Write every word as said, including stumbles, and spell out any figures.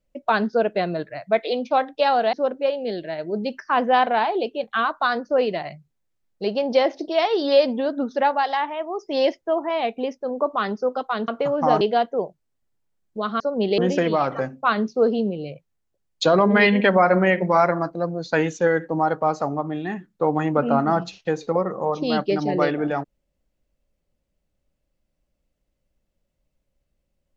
पांच सौ रुपया मिल रहा है, बट इन शॉर्ट क्या हो रहा है, सौ रुपया ही मिल रहा है, वो दिख हजार रहा है लेकिन आ पांच सौ ही रहा है। लेकिन जस्ट क्या है, ये जो दूसरा वाला है वो सेफ तो है, एटलीस्ट तुमको पांच सौ का पांच पे वो हाँ जगेगा तो वहां तो मिलेगा नहीं, ही सही नहीं है बात ना, है। पांच सौ ही मिले। चलो तो मैं ये, इनके बारे में एक बार मतलब सही से तुम्हारे पास आऊंगा मिलने, तो वहीं हम्म बताना हम्म, अच्छे से, और और मैं ठीक है अपना मोबाइल भी चलेगा। ले आऊंगा।